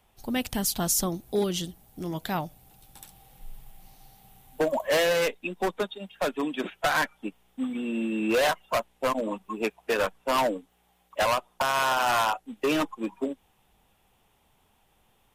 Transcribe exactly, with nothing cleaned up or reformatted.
Como é que está a situação hoje no local? Bom, é importante a gente fazer um destaque que essa ação de recuperação, ela está dentro de um